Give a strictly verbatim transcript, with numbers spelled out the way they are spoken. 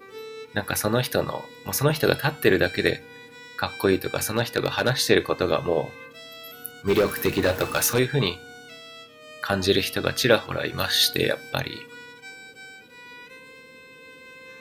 なんかその人の、もうその人が立ってるだけでかっこいいとか、その人が話してることがもう魅力的だとか、そういうふうに感じる人がちらほらいまして、やっぱり